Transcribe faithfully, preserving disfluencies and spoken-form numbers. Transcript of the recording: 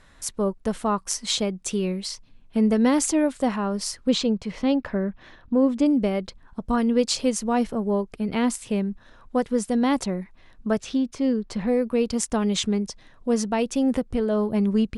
spoke the fox, shed tears, and the master of the house, wishing to thank her, moved in bed, upon which his wife awoke and asked him what was the matter, but he too, to her great astonishment, was biting the pillow and weeping.